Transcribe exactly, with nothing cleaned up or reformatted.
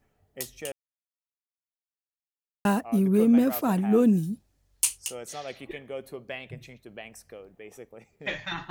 Gba ìwé mẹ́fà lónìí. So it's not like you can go to a bank and change the bank's code, basically.